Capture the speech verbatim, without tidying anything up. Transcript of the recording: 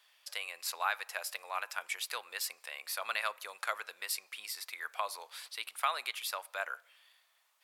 and saliva testing, a lot of times you're still missing things. So I'm going to help you uncover the missing pieces to your puzzle so you can finally get yourself better.